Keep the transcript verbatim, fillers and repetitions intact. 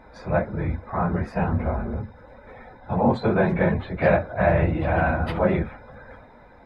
select the primary sound driver. I'm also then going to get a uh, wave